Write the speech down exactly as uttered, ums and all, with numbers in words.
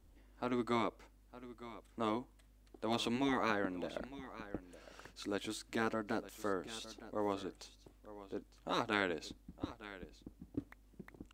How do we go up? How do we go up? No, there was some more iron there. Some more iron there. So let's just gather that let's first. Gather that Where was first. it? Where was it? Ah, there it is. Ah, there it is.